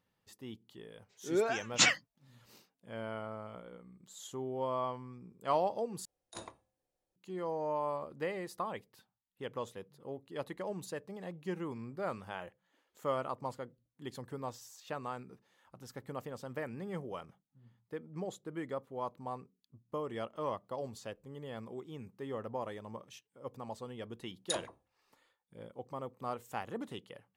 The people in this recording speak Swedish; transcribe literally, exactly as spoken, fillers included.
stiksystemet. uh, så ja, omsättning jag, det är starkt helt plötsligt. Och jag tycker omsättningen är grunden här för att man ska liksom kunna känna en, att det ska kunna finnas en vändning i H och M. Mm. Det måste bygga på att man börjar öka omsättningen igen och inte gör det bara genom att öppna massa nya butiker. Och man öppnar färre butiker.